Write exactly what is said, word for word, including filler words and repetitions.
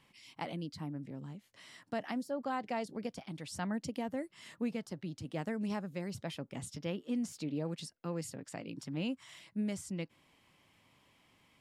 at any time of your life. But I'm so glad, guys, we get to enter summer together. We get to be together. And we have a very special guest today in studio, which is always so exciting to me. Miss Nicole.